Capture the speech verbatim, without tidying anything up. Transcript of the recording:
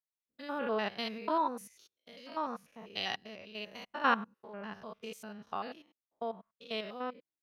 Ja, då en vegansk en vegansk, eh, le leverne på den här autismen ett tag och, eh, var